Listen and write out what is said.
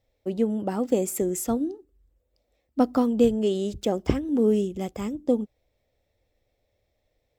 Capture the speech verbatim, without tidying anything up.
nội dung bảo vệ sự sống. Bà còn đề nghị chọn tháng mười là tháng tuần.